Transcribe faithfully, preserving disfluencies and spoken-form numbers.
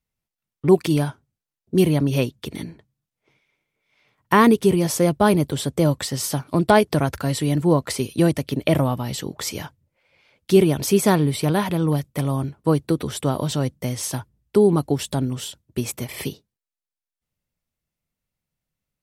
Lukija Mirjami Heikkinen. Äänikirjassa ja painetussa teoksessa on taittoratkaisujen vuoksi joitakin eroavaisuuksia. Kirjan sisällys- ja lähdeluetteloon voit tutustua osoitteessa tuumakustannus piste fi.